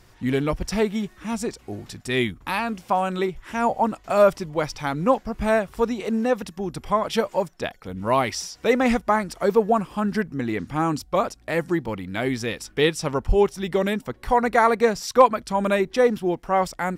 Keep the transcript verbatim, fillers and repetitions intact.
Julen Lopetegui has it all to do. And finally, how on earth did West Ham not prepare for the inevitable departure of Declan Rice? They may have banked over one hundred million pounds, but everybody knows it. Bids have reportedly gone in for Conor Gallagher, Scott McTominay, James Ward-Prowse and